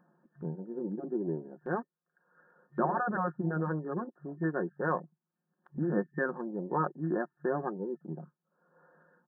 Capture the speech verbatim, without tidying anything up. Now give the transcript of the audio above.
네, 굉장히 이론적인 내용이었어요. 영어를 배울 수 있는 환경은 두 개가 있어요. 이 에스엘 환경과 이 에프엘 환경이 있습니다.